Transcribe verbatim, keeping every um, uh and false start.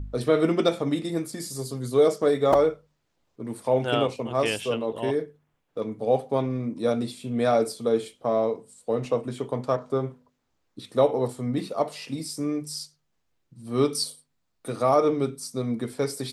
Also ich meine, wenn du mit der Familie hinziehst, ist das sowieso erstmal egal. Wenn du Frau und Kinder Ja, schon okay, hast, dann stimmt auch. okay. Dann braucht man ja nicht viel mehr als vielleicht ein paar freundschaftliche Kontakte. Ich glaube aber für mich abschließend wird es gerade mit einem gefestigten